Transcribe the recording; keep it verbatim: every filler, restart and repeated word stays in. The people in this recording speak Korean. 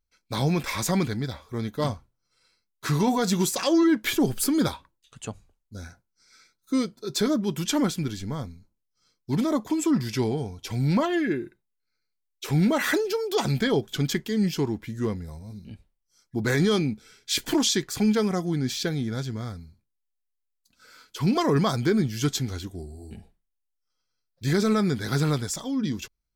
나오면 다 사면 됩니다. 그러니까 그거 가지고 싸울 필요 없습니다. 그렇죠. 네. 그 제가 뭐 누차 말씀드리지만 우리나라 콘솔 유저 정말 정말 한 줌도 안 돼요. 전체 게임 유저로 비교하면. 음. 뭐 매년 십 퍼센트씩 성장을 하고 있는 시장이긴 하지만 정말 얼마 안 되는 유저층 가지고 음. 네가 잘났네 내가 잘났네 싸울 이유